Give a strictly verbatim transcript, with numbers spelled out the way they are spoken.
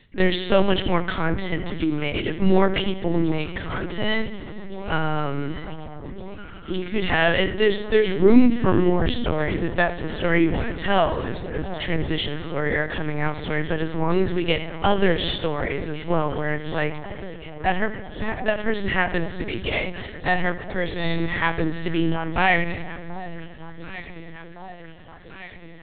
there's so much more content to be made. If more people make content, um, you could have, it, there's there's room for more stories, if that's the story you want to tell, as a transition story or a coming out story, but as long as we get other stories as well, where it's like, that her that person happens to be gay, that her person happens to be non-binary,